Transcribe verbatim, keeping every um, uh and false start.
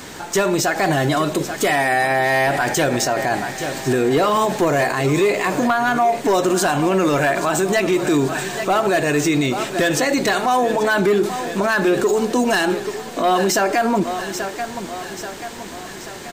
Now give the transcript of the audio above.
aja misalkan hanya untuk chat aja misalkan. Loh ya opo rek, akhirnya aku mangan opo terusan ngono lho rek. Maksudnya gitu. Paham enggak dari sini? Dan saya tidak mau mengambil mengambil keuntungan uh, misalkan meng, misalkan meng, misalkan meng,